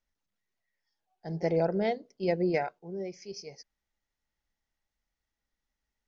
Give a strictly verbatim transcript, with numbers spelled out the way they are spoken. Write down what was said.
Anteriorment hi havia un edifici escolar i un jardí.